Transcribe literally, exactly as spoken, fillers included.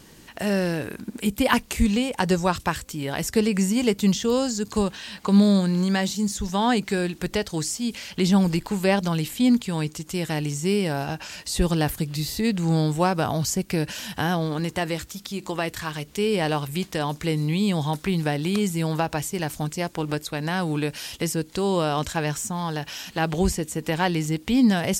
euh, été acculé à devoir partir? Est-ce que l'exil est une chose que, comme on imagine souvent et que peut-être aussi les gens ont découvert dans les films qui ont été réalisés euh, sur l'Afrique du Sud, où on voit, bah, on sait que hein, on est averti qu'on va être arrêté, alors vite en pleine nuit, on remplit une valise et on va passer la frontière pour le Botswana ou le, les autos euh, en traversant la, la brousse, et cetera, les épines. Est-ce